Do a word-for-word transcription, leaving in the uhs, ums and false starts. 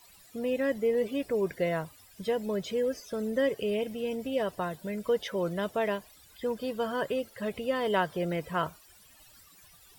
मेरा दिल ही टूट गया जब मुझे उस सुंदर एयरबीएनबी अपार्टमेंट को छोड़ना पड़ा क्योंकि वह एक घटिया इलाके में था।